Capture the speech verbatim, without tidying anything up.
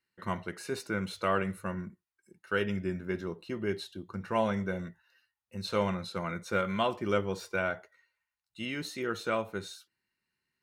complex systems, starting from creating the individual qubits to controlling them, and so on and so on. It's a multi-level stack. Do you see yourself as